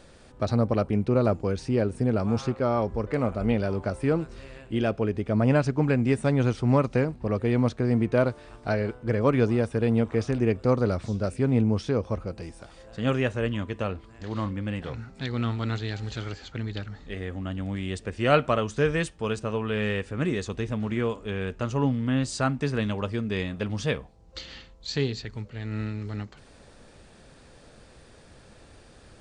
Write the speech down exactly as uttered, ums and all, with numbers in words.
pasando por la pintura, la poesía, el cine, la música o, por qué no, también la educación y la política. Mañana se cumplen diez años de su muerte, por lo que hoy hemos querido invitar a Gregorio Díaz Ereño, que es el director de la Fundación y el Museo Jorge Oteiza. Señor Díaz Ereño, ¿qué tal? Egunon, bienvenido. Egunon, buenos días, muchas gracias por invitarme. Eh, un año muy especial para ustedes por esta doble efemérides. Oteiza murió eh, tan solo un mes antes de la inauguración de, del museo. Sí, se cumplen, bueno...